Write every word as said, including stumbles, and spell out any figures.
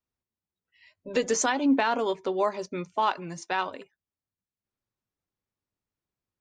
The deciding battle of the war has been fought in this valley.